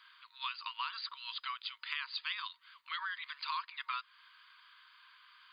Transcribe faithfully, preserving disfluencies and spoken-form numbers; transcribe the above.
was a lot of schools go to pass-fail. We weren't even talking about